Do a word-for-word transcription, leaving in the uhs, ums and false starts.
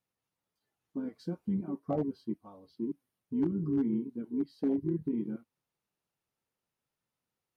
By accepting our privacy policy, you agree that we save your data